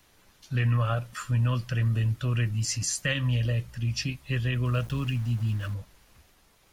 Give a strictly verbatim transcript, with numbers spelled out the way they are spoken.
Lenoir fu inoltre inventore di sistemi elettrici e regolatori di dinamo.